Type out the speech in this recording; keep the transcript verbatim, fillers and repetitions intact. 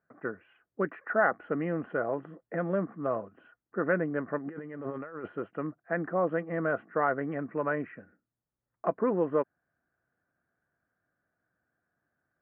which traps immune cells in lymph nodes, preventing them from getting into the nervous system and causing M S driving inflammation. Approvals of